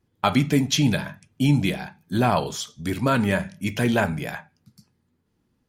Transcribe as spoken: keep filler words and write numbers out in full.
Habita en China, India, Laos, Birmania y Tailandia.